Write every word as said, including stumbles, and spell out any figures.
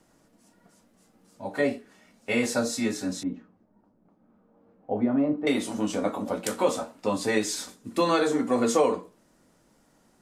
¿Ok? Es así de sencillo. Obviamente eso funciona con cualquier cosa. Entonces, tú no eres mi profesor.